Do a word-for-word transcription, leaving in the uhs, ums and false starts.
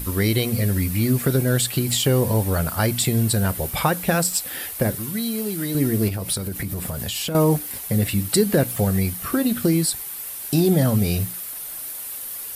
rating and review for the Nurse Keith Show over on iTunes and Apple Podcasts. That really, really, really helps other people find the show. And if you did that for me, pretty please email me